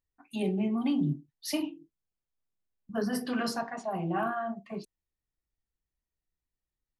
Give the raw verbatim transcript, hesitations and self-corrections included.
y el mismo niño, ¿sí? Entonces tú lo sacas adelante.